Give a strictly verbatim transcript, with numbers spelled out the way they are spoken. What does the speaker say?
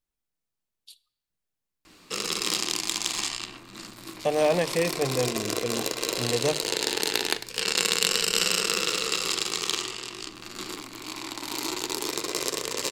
انا انا شايف ان ال... ان إن ده